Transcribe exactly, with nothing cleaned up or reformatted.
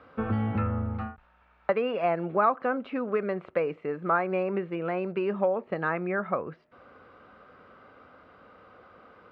And welcome to Women's Spaces. My name is Elaine B. Holtz, and I'm your host.